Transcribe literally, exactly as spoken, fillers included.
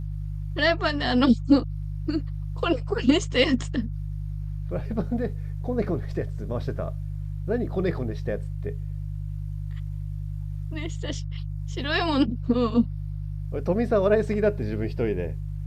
フライパンであの、コネコネしたやつ。フライパンでコネコネしたやつ回してた。何コネコネしたやつって。ねしたし、白いものを。俺、富澤笑いすぎだって自分一人で。